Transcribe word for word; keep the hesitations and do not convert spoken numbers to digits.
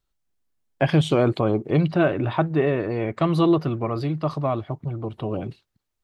آخر سؤال. طيب امتى لحد آه، آه، كم ظلت البرازيل تخضع لحكم البرتغال؟